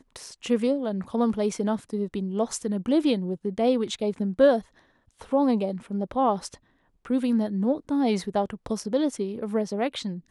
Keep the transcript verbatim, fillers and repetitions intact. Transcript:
acts trivial and commonplace enough to have been lost in oblivion with the day which gave them birth, throng again from the past, proving that naught dies without a possibility of resurrection,